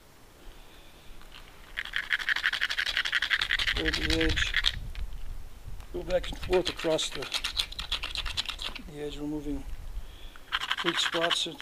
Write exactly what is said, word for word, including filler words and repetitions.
Hold the edge. Go back and forth across the, the edge, removing weak spots.